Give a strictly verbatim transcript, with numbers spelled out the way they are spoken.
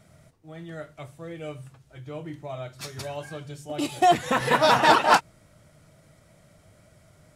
When you're afraid of Adobe products, but you're also dyslexic.